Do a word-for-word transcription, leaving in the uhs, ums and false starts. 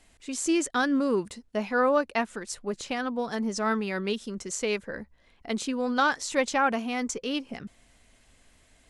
She sees unmoved the heroic efforts which Hannibal and his army are making to save her, and she will not stretch out a hand to aid him.